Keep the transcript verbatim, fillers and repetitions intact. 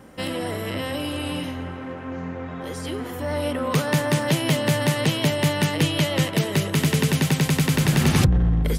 As you fade away, as